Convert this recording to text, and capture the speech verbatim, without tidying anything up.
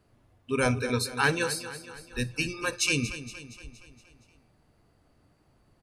durante los años de Tin Machine.